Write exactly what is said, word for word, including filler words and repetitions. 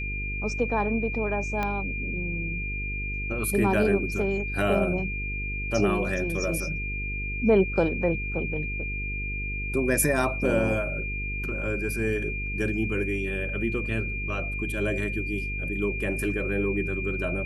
उसके कारण भी थोड़ा सा उसके दिमागी कारण रूप से हाँ तनाव है थोड़ा सा। बिल्कुल बिल्कुल बिल्कुल। तो वैसे आप तो जैसे गर्मी बढ़ गई है, अभी तो खैर बात कुछ अलग है क्योंकि अभी लोग कैंसिल कर रहे हैं, लोग इधर उधर जाना